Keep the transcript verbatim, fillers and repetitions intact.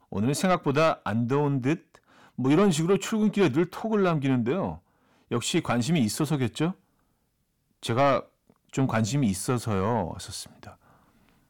오늘은 생각보다 안 더운 듯? 뭐 이런 식으로 출근길에 늘 톡을 남기는데요. 역시 관심이 있어서겠죠? 제가 좀 관심이 있어서요. 왔었습니다.